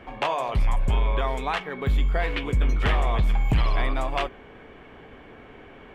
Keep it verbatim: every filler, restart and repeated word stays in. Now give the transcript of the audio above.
balls. Don't like her, but she crazy with them jaws. Ain't no hoe.